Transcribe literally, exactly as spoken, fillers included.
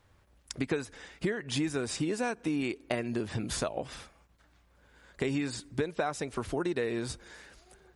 Because here Jesus, he is at the end of himself. Okay, he's been fasting for forty days.